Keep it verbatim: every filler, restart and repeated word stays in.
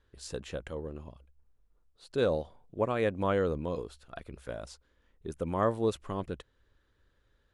said Chateau Renaud. Still, what I admire the most, I confess, is the marvelous promptitude